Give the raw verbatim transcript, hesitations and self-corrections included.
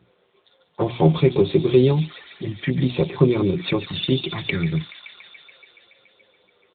Enfant précoce et brillant, il publie sa première note scientifique à quinze ans.